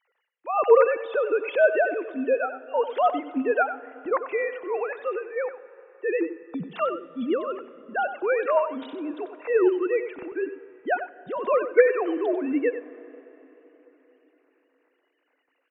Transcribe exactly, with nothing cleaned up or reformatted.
마모라는 기사도 취하지 않은 군대라 어차피 군대라 이렇게 수록을 했었는데요. 이천이 년 나토에서 이 신속 해운군의 규모를 약 여덟 배 정도 올리게 됐습니다.